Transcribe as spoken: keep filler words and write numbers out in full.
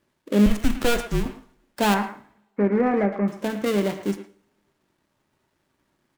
En este caso, K sería la constante de elasticidad.